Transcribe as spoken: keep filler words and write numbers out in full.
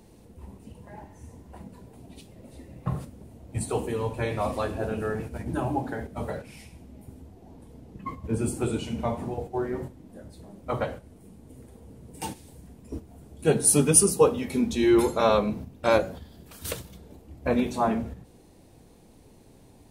Deep breaths. You still feel okay? Not lightheaded or anything? No, I'm okay. Okay. Is this position comfortable for you? Yeah, it's fine. Okay. Good. So this is what you can do um, at any time